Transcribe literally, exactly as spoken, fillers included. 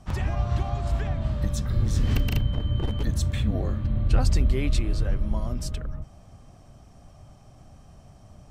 It's easy. It's pure. Justin Gaethje is a monster.